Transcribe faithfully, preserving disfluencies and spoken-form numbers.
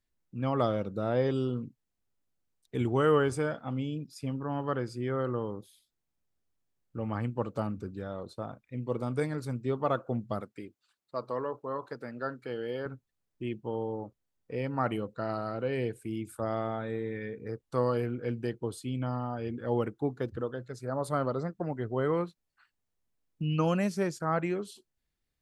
No, la verdad, el, el juego ese a mí siempre me ha parecido de los, lo más importante ya, o sea, importante en el sentido para compartir. O sea, todos los juegos que tengan que ver, tipo eh, Mario Kart, eh, FIFA, eh, esto, el, el de cocina, el Overcooked, creo que es que se llama, o sea, me parecen como que juegos no necesarios